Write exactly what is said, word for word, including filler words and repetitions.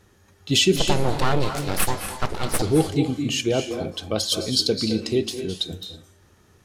Die Schiffe zu hoch liegenden Schwerpunkt, was zur Instabilität führte.